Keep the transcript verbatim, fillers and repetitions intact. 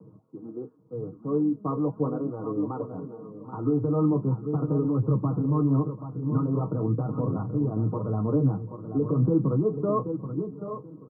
Eh, soy Pablo Juan Arena de Marca. A Luis del Olmo, que es parte de nuestro patrimonio, no le iba a preguntar por García ni por De la Morena. Le conté el proyecto, el proyecto